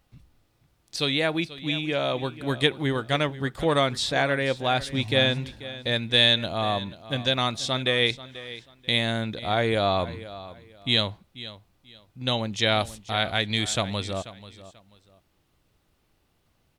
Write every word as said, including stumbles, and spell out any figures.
So yeah, we so, yeah, we uh we're we're get we were gonna record on Saturday of last weekend, and then um and then on Sunday, and I um you know knowing Jeff, I I knew something was up.